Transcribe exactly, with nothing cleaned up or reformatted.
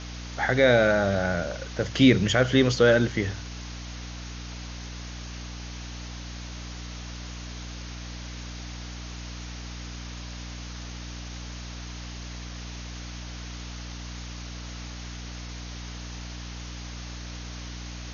حاجة تفكير، مش عارف ليه مستواي اقل فيها.